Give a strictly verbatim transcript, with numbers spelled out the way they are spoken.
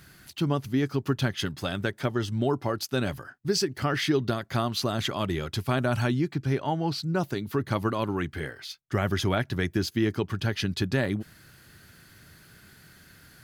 two-month vehicle protection plan that covers more parts than ever. Visit carshield.com slash audio to find out how you could pay almost nothing for covered auto repairs. Drivers who activate this vehicle protection today